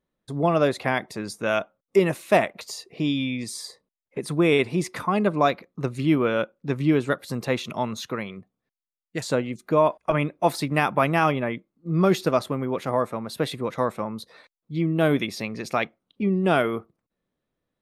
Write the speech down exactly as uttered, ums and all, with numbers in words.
one of those characters that, in effect, he's... It's weird. He's kind of like the viewer, the viewer's representation on screen. Yeah. So you've got... I mean, obviously, now by now, you know, most of us, when we watch a horror film, especially if you watch horror films, you know these things. It's like, you know...